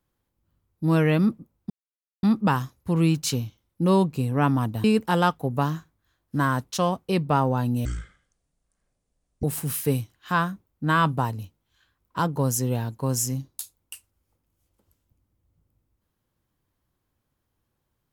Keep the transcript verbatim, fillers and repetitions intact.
nwere mkpa pụrụ iche n'oge Ramadan. Ndị Alakụba na-achọ ịbawanye ofufe ha n'abalị a gọziri agọzi.